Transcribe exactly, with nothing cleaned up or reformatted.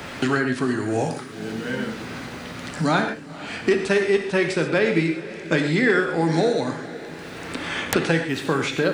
Ready for your walk. Amen. Right? It, ta it takes a baby a year or more to take his first step.